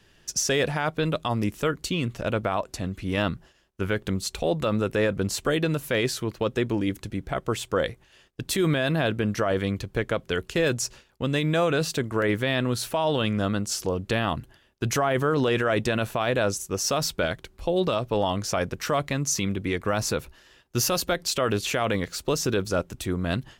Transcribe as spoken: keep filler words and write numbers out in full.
say it happened on the thirteenth at about ten p.m. The victims told them that they had been sprayed in the face with what they believed to be pepper spray. The two men had been driving to pick up their kids when they noticed a gray van was following them and slowed down. The driver, later identified as the suspect, pulled up alongside the truck and seemed to be aggressive. The suspect started shouting explicitives at the two men,